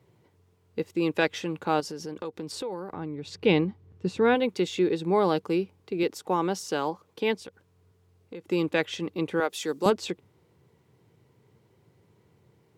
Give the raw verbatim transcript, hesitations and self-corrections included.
If the infection causes an open sore on your skin, the surrounding tissue is more likely to get squamous cell cancer. If the infection interrupts your blood circulation,